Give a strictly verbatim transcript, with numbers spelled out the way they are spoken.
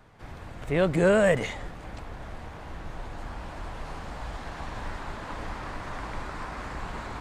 Feel good.